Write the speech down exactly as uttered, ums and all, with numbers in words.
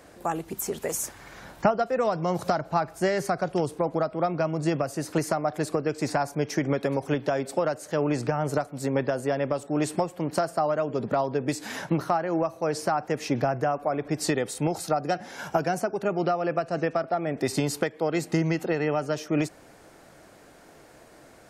კვალიფიცირდეს. თავდაპირველად მომხდარ ფაქტზე საქართველოს პროკურატურამ გამოძიება სისხლის სამართლის კოდექსის ასმე შვიდმეტე მუხლით დაიწყო, რაც სხეულის განზრახ მძიმე დაზიანებას გულისხმობს, თუმცა სავარაუდოდ ბრალდების მხარე უახლოეს საათებში გადააკვალიფიცირებს მუხლს, რადგან განსაკუთრებულ დავალებათა დეპარტამენტის ინსპექტორის დიმიტრი რევაზაშვილის